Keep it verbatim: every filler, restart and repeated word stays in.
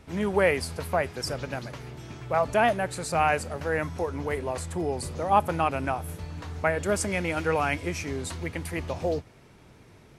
new ways to fight this epidemic. While diet and exercise are very important weight loss tools, they're often not enough. By addressing any underlying issues, we can treat the whole